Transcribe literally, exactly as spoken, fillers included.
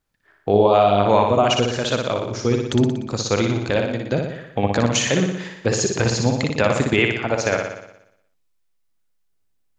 هو هو عباره عن شويه خشب او شويه طوب مكسرين وكلام من ده، ومكانه مش حلو. بس بس ممكن تعرفي تبيعيه بأعلى سعر.